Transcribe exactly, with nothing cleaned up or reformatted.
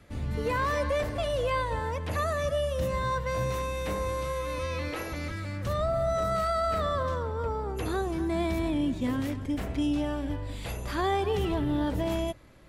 याद पिया थारी आवे ओ भाने याद पिया थारी आवे।